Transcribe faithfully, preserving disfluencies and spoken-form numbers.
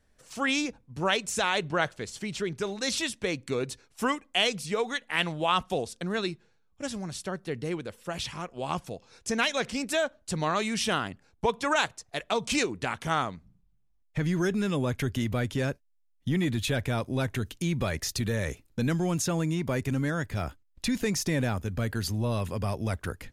Free Brightside breakfast featuring delicious baked goods, fruit, eggs, yogurt, and waffles. And really, who doesn't want to start their day with a fresh, hot waffle? Tonight, La Quinta, tomorrow you shine. Book direct at L Q dot com. Have you ridden an electric e-bike yet? You need to check out Lectric E-Bikes today, the number one selling e-bike in America. Two things stand out that bikers love about Lectric.